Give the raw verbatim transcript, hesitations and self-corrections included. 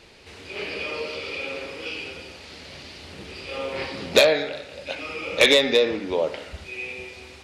Then again there will be water.